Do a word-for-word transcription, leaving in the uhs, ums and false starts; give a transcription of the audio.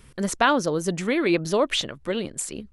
An espousal is a dreary absorption of brilliancy.